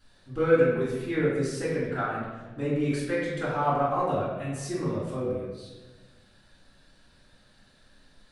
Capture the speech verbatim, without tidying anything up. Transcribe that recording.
burdened with fear of this second kind may be expected to harbor other and similar phobias.